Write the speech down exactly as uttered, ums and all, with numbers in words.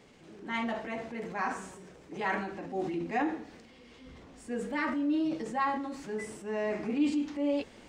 Най-напред пред вас, вярната публика, създадени заедно с грижите